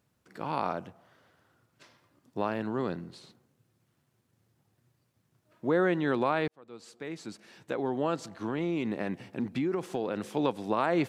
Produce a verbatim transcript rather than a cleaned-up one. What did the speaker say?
God lie in ruins? Where in your life are those spaces that were once green and, and beautiful and full of life